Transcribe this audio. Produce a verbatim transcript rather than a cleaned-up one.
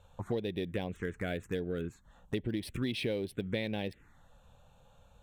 before they did Downstairs Guys, there was they produced three shows: the Van Nuys